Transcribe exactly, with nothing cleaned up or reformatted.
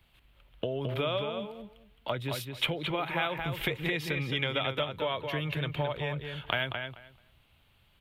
Although I just, I just talked about health and fitness and, you know, that I don't go out drinking and partying, I am